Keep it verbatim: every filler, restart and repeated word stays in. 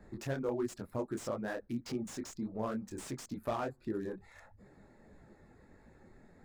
We tend always to focus on that eighteen sixty-one to sixty-five period.